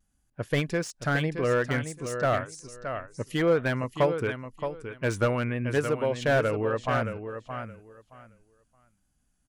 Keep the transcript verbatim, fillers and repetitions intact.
A faintest a tiny faintest, blur against blur the, stars. Against the stars. A few of them occulted, occulted as though an invisible, though an invisible shadow, shadow were upon it.